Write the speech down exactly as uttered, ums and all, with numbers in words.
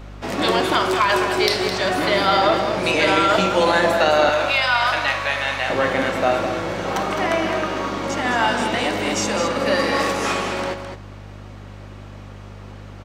And when something positive is yourself. Meeting new people and stuff. Yeah. Connecting and networking and stuff. Okay. Child, stay official. Cause